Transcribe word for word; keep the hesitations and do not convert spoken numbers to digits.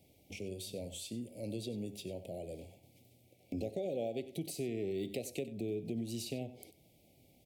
Je sais aussi un deuxième métier en parallèle. D'accord, alors avec toutes ces casquettes de, de musiciens,